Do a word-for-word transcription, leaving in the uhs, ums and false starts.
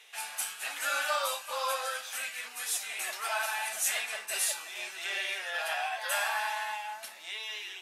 And good old boys drinking whiskey and rye, singing this will be the day that I die.